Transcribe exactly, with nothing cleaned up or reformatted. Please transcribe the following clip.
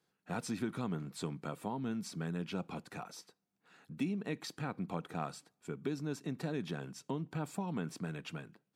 Herzlich willkommen zum Performance Manager Podcast, dem Expertenpodcast für Business Intelligence und Performance Management.